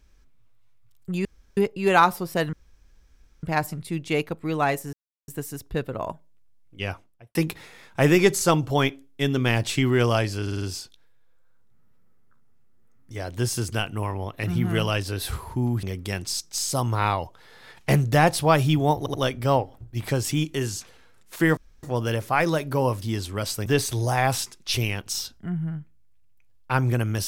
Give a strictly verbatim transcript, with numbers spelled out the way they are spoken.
You you had also said in passing too, Jacob realizes this is pivotal. Yeah, I think I think at some point in the match he realizes, yeah, this is not normal, and mm-hmm. he realizes who he's against somehow, and that's why he won't let go, because he is fearful that if I let go of his wrestling, this last chance, mm-hmm. I'm gonna miss